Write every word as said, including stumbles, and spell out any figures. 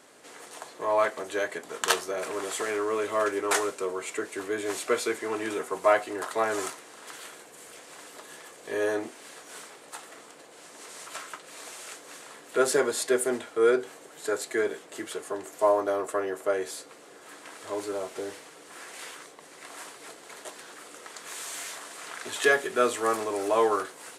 So I like my jacket that does that. When it's raining really hard, you don't want it to restrict your vision, especially if you want to use it for biking or climbing. And it does have a stiffened hood, which that's good. It keeps it from falling down in front of your face. It holds it out there. This jacket does run a little lower